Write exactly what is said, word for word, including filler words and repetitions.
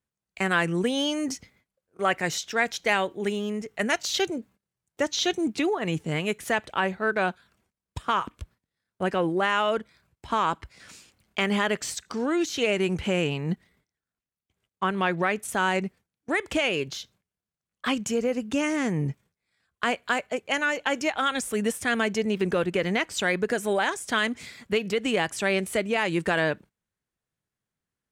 and I leaned, like I stretched out, leaned, and that shouldn't, that shouldn't do anything, except I heard a pop, like a loud pop, and had excruciating pain on my right side rib cage. I did it again. I, I, and I, I did, honestly, this time I didn't even go to get an x-ray, because the last time they did the x-ray and said, yeah, you've got a